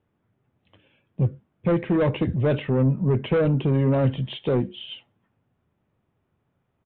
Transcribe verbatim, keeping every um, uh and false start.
The patriotic veteran returned to the United States.